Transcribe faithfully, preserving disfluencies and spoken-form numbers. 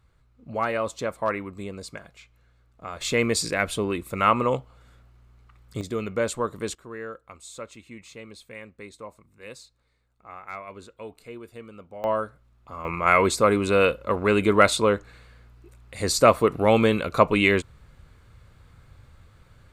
why else Jeff Hardy would be in this match. Uh, Sheamus is absolutely phenomenal. He's doing the best work of his career. I'm such a huge Sheamus fan based off of this. Uh, I, I was okay with him in the bar. Um, I always thought he was a, a really good wrestler. His stuff with Roman a couple years